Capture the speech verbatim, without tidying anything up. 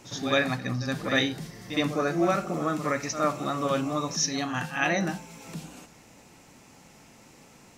jugar en la que nos dé por ahí tiempo de jugar. Como ven, por aquí estaba jugando el modo que se llama Arena.